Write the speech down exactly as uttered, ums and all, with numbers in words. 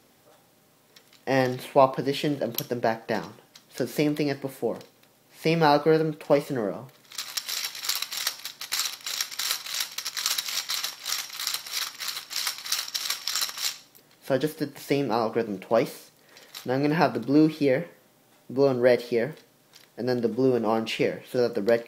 and swap positions and put them back down. So same thing as before. Same algorithm twice in a row. So I just did the same algorithm twice. Now I'm going to have the blue here, blue and red here, and then the blue and orange here, so that the red